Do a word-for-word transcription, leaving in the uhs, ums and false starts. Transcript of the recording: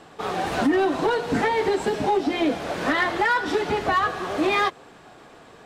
Le retrait de ce projet, un large débat et un